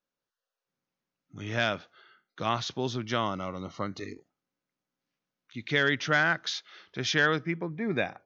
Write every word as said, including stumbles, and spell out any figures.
We have Gospels of John out on the front table. If you carry tracts to share with people, do that.